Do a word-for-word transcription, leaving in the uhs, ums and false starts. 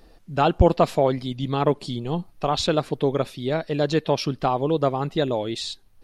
Dal portafogli di Marocchino trasse la fotografia e la gettò sul tavolo davanti a Loïs.